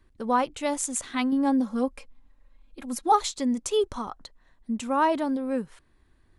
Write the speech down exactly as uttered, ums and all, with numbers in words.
The white dress is hanging on the hook. It was washed in the teapot and dried on the roof.